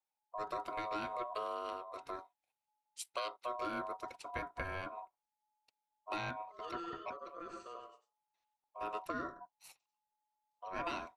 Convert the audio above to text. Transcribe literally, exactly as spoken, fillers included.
butuh tenaga yang lebih, butuh strategi, butuh kecepatan, dan butuh kecepatan. Dan itu gimana